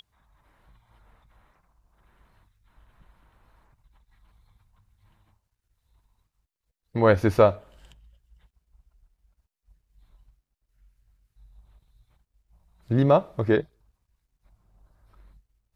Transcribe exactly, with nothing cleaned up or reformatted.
Ouais, c'est ça. Lima? Ok.